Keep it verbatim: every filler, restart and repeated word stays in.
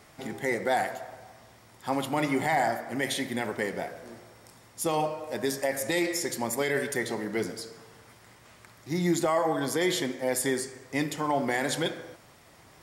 you to pay it back, how much money you have, and make sure you can never pay it back. So at this X date, six months later, he takes over your business. He used our organization as his internal management